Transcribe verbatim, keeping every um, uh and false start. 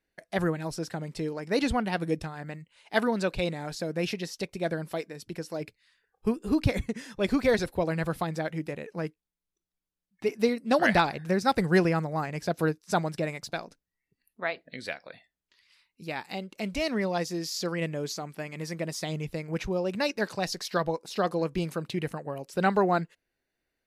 everyone else is coming too. Like, they just wanted to have a good time, and everyone's okay now, so they should just stick together and fight this, because, like, who who cares? Like, who cares if Queller never finds out who did it? Like, they, they no one right. died. There's nothing really on the line except for someone's getting expelled. Right. Exactly. Yeah, and, and Dan realizes Serena knows something and isn't going to say anything, which will ignite their classic struggle struggle of being from two different worlds. The number one,